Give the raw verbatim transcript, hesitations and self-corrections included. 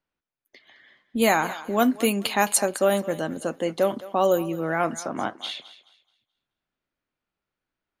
Yeah, one thing cats have going for them is that they don't follow you around so much.